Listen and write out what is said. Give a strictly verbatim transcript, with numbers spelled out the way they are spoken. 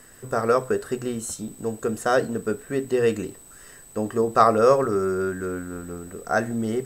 Le haut-parleur peut être réglé ici, donc comme ça il ne peut plus être déréglé. Donc le haut-parleur, le, le, le, le allumé